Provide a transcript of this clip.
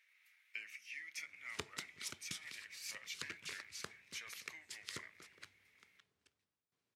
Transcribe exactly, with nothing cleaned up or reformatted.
If you don't know any alternative search engines, just Google them.